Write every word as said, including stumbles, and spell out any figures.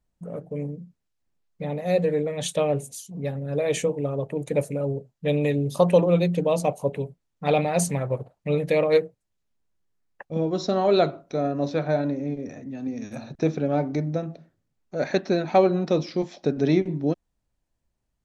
أكون يعني قادر إن أنا أشتغل في يعني ألاقي شغل على طول كده في الأول، لأن الخطوة الأولى دي بتبقى أصعب خطوة على ما أسمع برضه. ولا أنت إيه رأيك؟ هو بص انا اقول لك نصيحة يعني ايه، يعني هتفرق معاك جدا. حتة نحاول ان انت تشوف تدريب